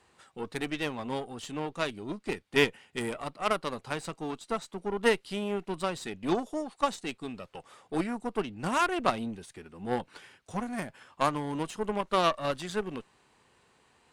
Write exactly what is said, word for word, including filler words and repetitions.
テレビ電話の首脳会議を受けて、えー、新たな対策を打ち出すところで金融と財政両方付加していくんだということになればいいんですけれども、これね、あの後ほどまた ジーセブン の